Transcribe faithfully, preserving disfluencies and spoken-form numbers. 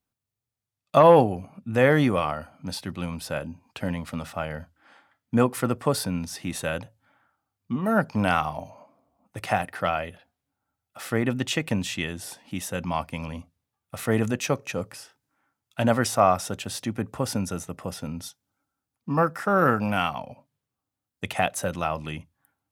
"Oh, there you are," Mister Bloom said, turning from the fire. "Milk for the pussins," he said. "Mirk now," the cat cried. "Afraid of the chickens she is," he said mockingly. "Afraid of the chuk-chuks. I never saw such a stupid pussins as the pussins." "Mirk her now," the cat said loudly.